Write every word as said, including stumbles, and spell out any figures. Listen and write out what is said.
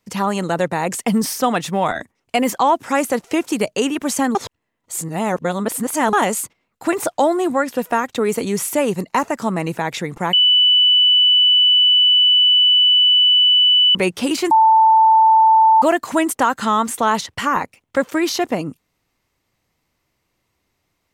Italian leather bags, and so much more. And is all priced at fifty to eighty percent less. Quince only works with factories that use safe and ethical manufacturing practices. Vacation. Go to quince.com slash pack for free shipping.